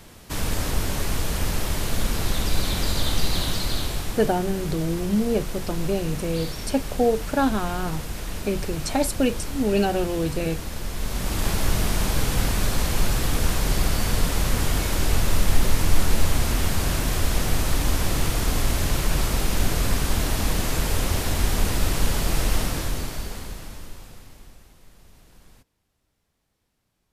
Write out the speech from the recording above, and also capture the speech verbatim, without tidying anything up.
근데 나는 너무 예뻤던 게 이제 체코 프라하의 그 찰스 브릿지, 우리나라로 이제